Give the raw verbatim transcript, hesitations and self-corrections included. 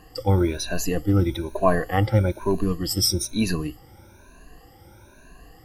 The Aureus has the ability to acquire antimicrobial resistance easily.